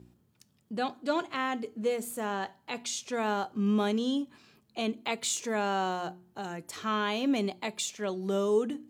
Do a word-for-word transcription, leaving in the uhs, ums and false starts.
Don't don't add this uh, extra money and extra uh, time and extra load